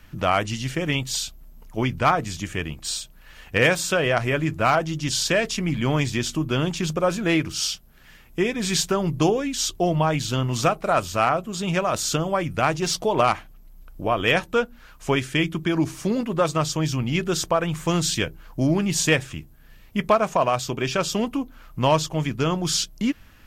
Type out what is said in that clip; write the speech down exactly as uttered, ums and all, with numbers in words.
idade diferentes, ou idades diferentes. Essa é a realidade de sete milhões de estudantes brasileiros. Eles estão dois ou mais anos atrasados em relação à idade escolar. O alerta foi feito pelo Fundo das Nações Unidas para a Infância, o UNICEF. E para falar sobre este assunto, nós convidamos